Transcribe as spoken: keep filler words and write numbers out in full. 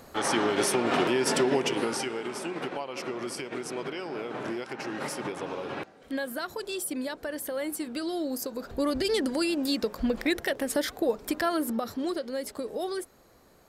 Красивые рисунки. Есть очень красивые рисунки. Парочку уже себе присмотрел, я, я хочу их себе забрать. На заході сім'я переселенців Білоусових. У родині двоє діток – Микитка та Сашко. Тікали з Бахмута Донецької області.